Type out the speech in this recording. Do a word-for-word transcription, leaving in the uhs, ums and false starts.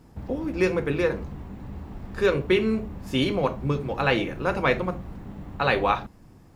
โอ้ยเรื่องไม่เป็นเรื่องเครื่องปริ้นสีหมดหมึกหมดอะไรอีกแล้วทำไมต้องมาอะไรวะ